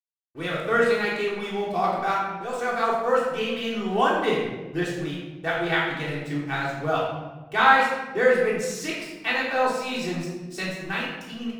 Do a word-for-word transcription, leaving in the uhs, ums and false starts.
We have a Thursday night game we will talk about. We also have our first game in London this week that we have to get into as well. Guys, there's been six N F L seasons since nineteen